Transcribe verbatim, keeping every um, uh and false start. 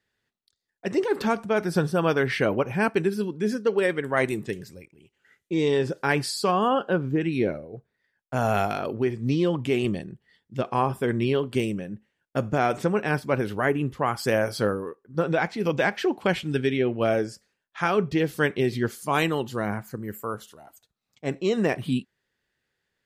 I think I've talked about this on some other show. What happened, this is this is the way I've been writing things lately, is I saw a video uh, with Neil Gaiman, the author Neil Gaiman, about someone asked about his writing process, or the, the, actually the, the actual question of the video was, how different is your final draft from your first draft? And in that, he